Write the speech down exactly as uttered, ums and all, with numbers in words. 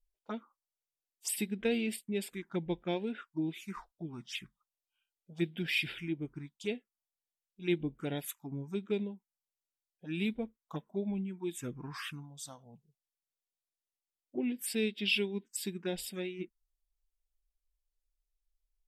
всегда есть несколько боковых глухих улочек, ведущих либо к реке, либо к городскому выгону, либо к какому-нибудь заброшенному заводу. Улицы эти живут всегда своей